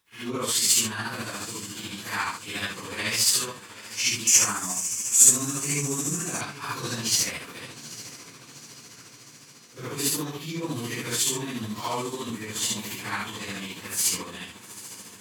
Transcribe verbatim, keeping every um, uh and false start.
figura ossessionata dalla produttività e dal progresso, ci diciamo: se non ottengo nulla, a cosa mi serve? Per questo motivo molte persone non colgono il vero significato della meditazione.